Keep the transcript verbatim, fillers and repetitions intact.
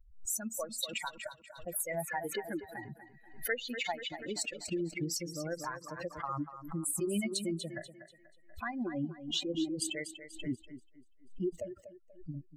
some forced to track her, but Sarah had a different plan. First, she tried gently stroking Goose's lower back with her palm and singing a tune to her. Finally, she administered ether.